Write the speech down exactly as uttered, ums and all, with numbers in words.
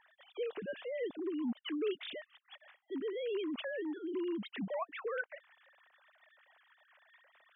It first leads to makeshift, and then in turn leads to patchwork.